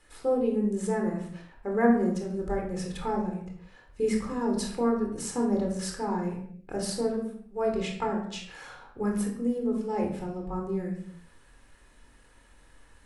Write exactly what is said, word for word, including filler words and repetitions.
Floating in the zenith, a remnant of the brightness of twilight, these clouds formed at the summit of the sky a sort of whitish arch, whence a gleam of light fell upon the earth.